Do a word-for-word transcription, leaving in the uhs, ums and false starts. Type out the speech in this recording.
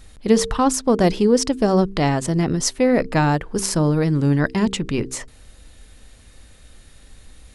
It is possible that he was developed as an atmospheric god with solar and lunar attributes.